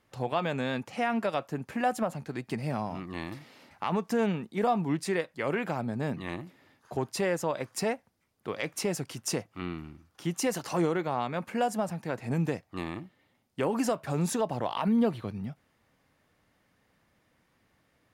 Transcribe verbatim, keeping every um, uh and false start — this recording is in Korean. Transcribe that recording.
더 가면은 태양과 같은 플라즈마 상태도 있긴 해요. 음, 예. 아무튼 이러한 물질에 열을 가하면은 예. 고체에서 액체, 또 액체에서 기체, 음. 기체에서 더 열을 가하면 플라즈마 상태가 되는데 예. 여기서 변수가 바로 압력이거든요.